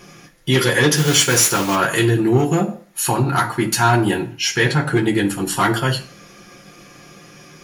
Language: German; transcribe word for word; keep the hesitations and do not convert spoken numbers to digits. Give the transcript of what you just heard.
Ihre ältere Schwester war Eleonore von Aquitanien, später Königin von Frankreich